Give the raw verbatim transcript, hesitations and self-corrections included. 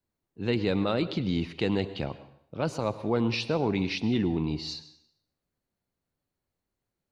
D agama i k-id-yefkan akka, ɣas ɣef wannect-a ur yecni lewnis.